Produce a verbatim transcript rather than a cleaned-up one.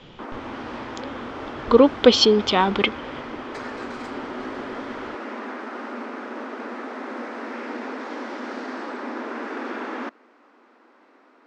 группа сентябрь